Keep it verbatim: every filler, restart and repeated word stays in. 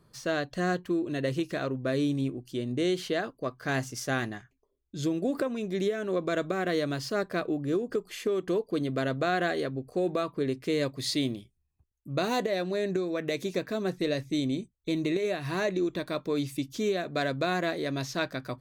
saa tatu na dakika arobaini ukiendesha kwa kasi sana. Zunguka mwingiliano wa barabara ya Masaka ugeuke kushoto kwenye barabara ya Bukoba kuelekea kusini. Baada ya mwendo wa dakika kama thelathini, endelea hadi utakapoifikia barabara ya Masaka